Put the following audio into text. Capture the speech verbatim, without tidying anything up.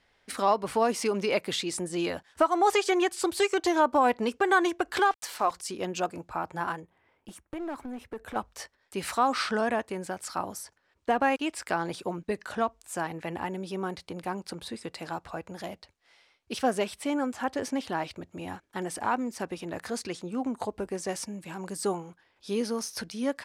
Frau, bevor ich Sie um die Ecke schießen sehe. Warum muss ich denn jetzt zum Psychotherapeuten? Ich bin doch nicht bekloppt, faucht sie ihren Joggingpartner an. Ich bin doch nicht bekloppt. Die Frau schleudert den Satz raus. Dabei geht's gar nicht um bekloppt sein, wenn einem jemand den Gang zum Psychotherapeuten rät. Ich war sechzehn und hatte es nicht leicht mit mir. Eines Abends habe ich in der christlichen Jugendgruppe gesessen, wir haben gesungen. Jesus, zu dir